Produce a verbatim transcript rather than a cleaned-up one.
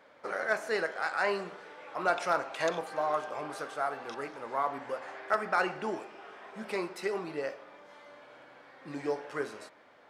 Like I say, like I, I ain't, I'm not trying to camouflage the homosexuality, the rape, and the robbery, but everybody do it. You can't tell me that New York prisons